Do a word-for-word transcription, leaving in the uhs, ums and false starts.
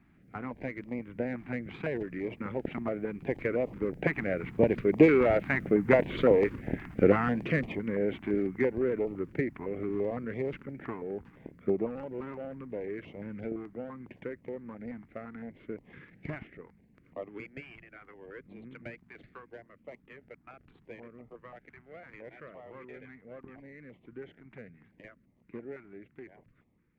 I don't think it means a damn thing to say reduce, and I hope somebody doesn't pick it up and go picking at us. But if we do, I think we've got to say that our intention is to get rid of the people who are under his control, who don't want to live on the base, and who are going to take their money and finance uh, Castro. What we mean, in other words, mm-hmm. is to make this program effective, but not to state it in a provocative way. That's, that's right. What we, we, mean, what we mean is to discontinue. Yep. Get rid of these people. Yep.